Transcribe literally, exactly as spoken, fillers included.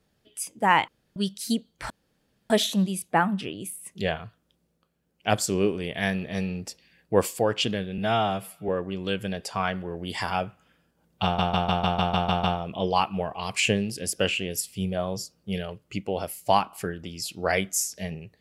that we keep pushing these boundaries. Yeah, absolutely. And and we're fortunate enough where we live in a time where we have uh, a lot more options, especially as females. You know, people have fought for these rights and